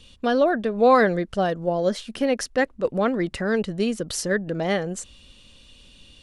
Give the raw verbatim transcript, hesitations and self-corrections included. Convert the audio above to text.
"My Lord de Warenne," replied Wallace, "you can expect but one return to these absurd demands."